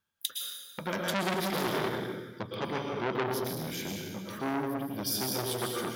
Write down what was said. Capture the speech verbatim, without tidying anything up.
About two weeks later, the Public Ribbons Commission approved the Civil Scripture